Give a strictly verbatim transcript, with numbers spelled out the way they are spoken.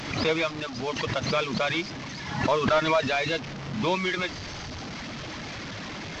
से भी हमने बोट को तत्काल उतारी और उतारने के बाद जायजा दो मिनट में